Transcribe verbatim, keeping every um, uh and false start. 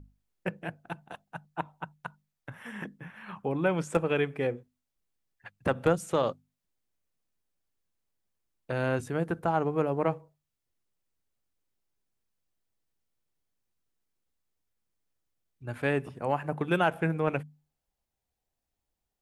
والله مصطفى غريب جامد. طب بس آه سمعت بتاع على باب العمارة؟ نفادي، او احنا كلنا عارفين ان هو نفادي.